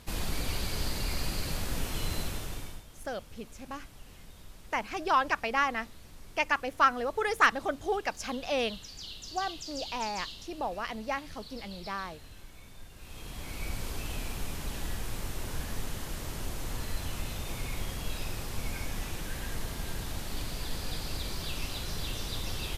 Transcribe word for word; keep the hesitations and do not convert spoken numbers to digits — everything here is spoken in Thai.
เสิร์ฟผิดใช่ปะแต่ถ้าย้อนกลับไปได้นะแกกลับไปฟังเลยว่าผู้โดยสารเป็นคนพูดกับฉันเองว่ามีแอร์ที่บอกว่าอนุญาตให้เขากินอันนี้ได้